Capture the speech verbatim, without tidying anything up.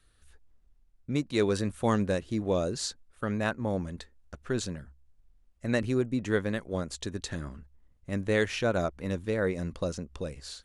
Mitya was informed that he was, from that moment, a prisoner, and that he would be driven at once to the town, and there shut up in a very unpleasant place.